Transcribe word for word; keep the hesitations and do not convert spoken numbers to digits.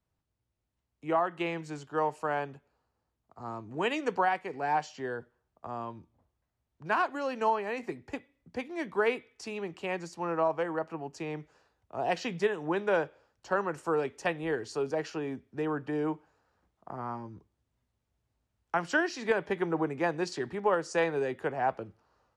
Yard Games, his girlfriend, um, winning the bracket last year, um, not really knowing anything. Pick, picking a great team in Kansas to win it all, very reputable team. Uh, actually didn't win the tournament for like ten years, so it's actually, they were due. Um, I'm sure she's going to pick him to win again this year. People are saying that it could happen.